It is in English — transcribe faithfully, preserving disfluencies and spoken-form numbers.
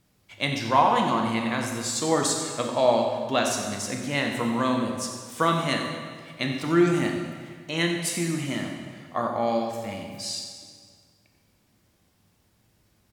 and drawing on him as the source of all blessedness. Again, from Romans, from him and through him and to him are all things.